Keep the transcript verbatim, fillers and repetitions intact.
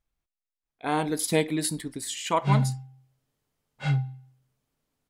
And let's take a listen to the short ones.